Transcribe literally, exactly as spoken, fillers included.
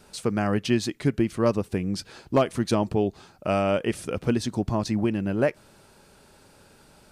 for marriages. It could be for other things, like, for example, uh, if a political party win an election,